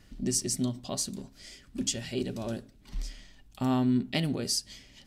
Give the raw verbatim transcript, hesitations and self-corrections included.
this is not possible, which I hate about it. Um, anyways,